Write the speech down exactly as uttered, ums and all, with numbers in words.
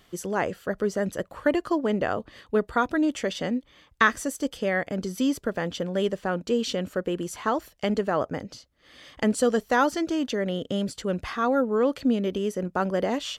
life represents a critical window where proper nutrition, access to care, and disease prevention lay the foundation for babies' health and development. And so the Thousand Day Journey aims to empower rural communities in Bangladesh